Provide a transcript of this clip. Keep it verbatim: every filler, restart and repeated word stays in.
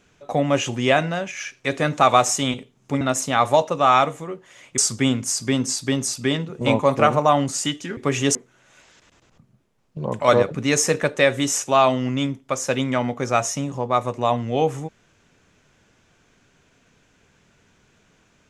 com umas lianas, eu tentava assim, punha assim à volta da árvore, e subindo, subindo, subindo, subindo, e Ok, encontrava lá um sítio, e depois ia. Olha, ok. podia ser que até visse lá um ninho de passarinho ou uma coisa assim, roubava de lá um ovo.